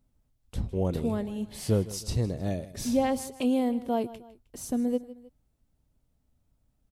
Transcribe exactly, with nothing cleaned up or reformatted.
twenty. twenty. So it's ten x. Yes, and like some of the